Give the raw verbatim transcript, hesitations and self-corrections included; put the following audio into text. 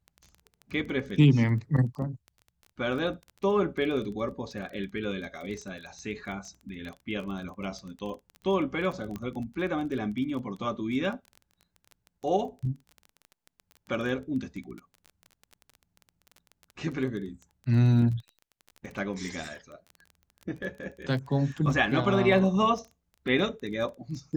¿Qué Sí, preferís? me, me encanta. ¿Perder todo el pelo de tu cuerpo? O sea, el pelo de la cabeza, de las cejas, de las piernas, de los brazos, de todo. Todo el pelo, o sea, como ser completamente lampiño por toda tu vida. O perder un testículo. ¿Qué preferís? Mm, Está complicada esa. está O sea, no perderías complicado. los dos, pero te queda un,